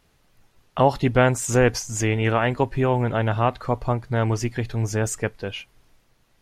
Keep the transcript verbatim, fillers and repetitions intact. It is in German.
Auch die Bands selbst sehen ihre Eingruppierung in eine Hardcore-Punk-nahe Musikrichtung sehr skeptisch.